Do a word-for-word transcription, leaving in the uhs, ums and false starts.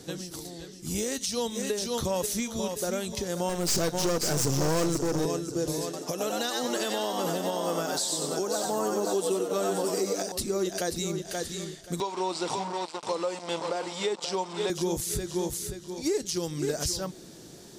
یه جمله کافی بود برای اینکه امام سجاد از حال بره. حالا نه اون امام امام معصوم، علمای ما، بزرگای ما، هیئتیای قدیم میگفت روزه خون روزه بالای منبر یه جمله گفت، یه جمله اصلا